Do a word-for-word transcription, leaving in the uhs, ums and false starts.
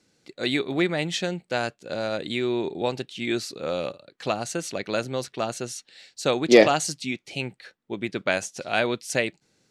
uh, you we mentioned that uh, you wanted to use uh, classes like Les Mills classes. So which Yeah. classes do you think would be the best? I would say